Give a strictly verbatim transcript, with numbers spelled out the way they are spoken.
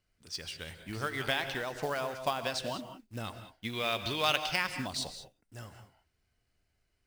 this yesterday. You hurt your back, your L four L five S one? No. You uh, blew out a calf muscle? No.